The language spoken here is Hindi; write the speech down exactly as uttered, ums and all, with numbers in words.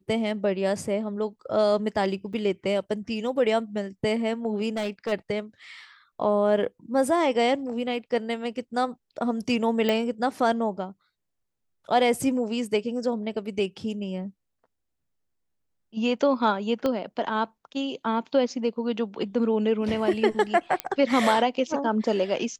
मिलते हैं बढ़िया से हम लोग, अ, मिताली को भी लेते हैं, अपन तीनों बढ़िया मिलते हैं, मूवी नाइट करते हैं। और मजा आएगा यार मूवी नाइट करने में, कितना हम तीनों मिलेंगे, कितना फन होगा। और ऐसी मूवीज देखेंगे जो हमने कभी देखी नहीं है। ये तो हाँ, ये तो है, पर आपकी आप तो ऐसी देखोगे जो एकदम रोने रोने वाली होगी। फिर हमारा कैसे हाँ। काम चलेगा?